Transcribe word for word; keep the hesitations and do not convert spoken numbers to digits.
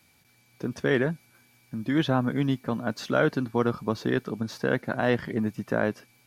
Ten tweede, een duurzame unie kan uitsluitend worden gebaseerd op een sterke eigen identiteit.